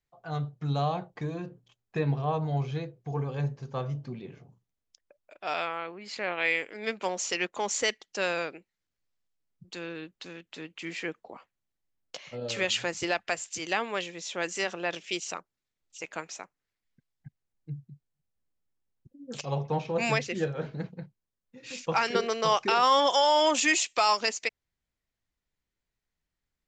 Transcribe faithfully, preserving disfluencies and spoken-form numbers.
Un plat que tu aimeras manger pour le reste de ta vie tous les jours. Euh, oui, j'aurais. Mais bon, c'est le concept euh, de, de, de- du jeu, quoi. Tu Euh, as choisi la pastilla, moi je vais choisir l'arfisa. C'est comme ça. alors ton choix c'est Moi j'ai. pire. Parce Ah non, que, non, parce non. que, Ah, on, on juge pas, on respecte.